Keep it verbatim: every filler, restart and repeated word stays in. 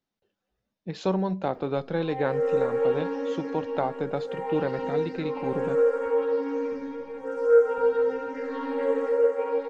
È sormontato da tre eleganti lampade supportate da strutture metalliche ricurve.